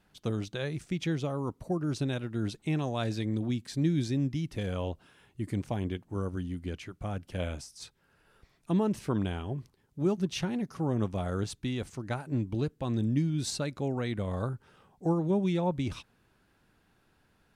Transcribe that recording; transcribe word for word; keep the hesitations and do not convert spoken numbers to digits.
Thursday features our reporters and editors analyzing the week's news in detail. You can find it wherever you get your podcasts. A month from now, will the China coronavirus be a forgotten blip on the news cycle radar, or will we all be